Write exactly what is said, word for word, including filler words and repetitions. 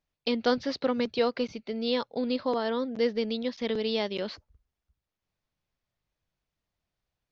Entonces prometió que si tenía un hijo varón, desde niño serviría a Dios.